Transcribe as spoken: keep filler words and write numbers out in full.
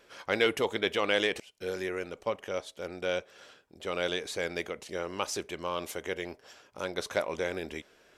I know talking to John Elliott earlier in the podcast, and uh, John Elliott saying they got you know, massive demand for getting Angus cattle down into